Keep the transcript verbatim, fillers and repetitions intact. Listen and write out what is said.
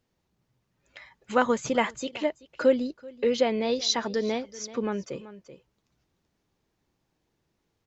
Voir aussi l'article Colli Euganei Chardonnay Spumante.